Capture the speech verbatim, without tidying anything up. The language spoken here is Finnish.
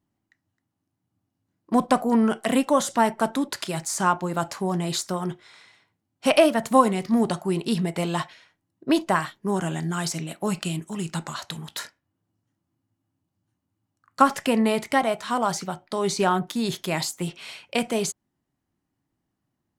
Mutta kun rikospaikkatutkijat saapuivat huoneistoon, he eivät voineet muuta kuin ihmetellä, mitä nuorelle naiselle oikein oli tapahtunut. Katkenneet kädet halasivat toisiaan kiihkeästi eteis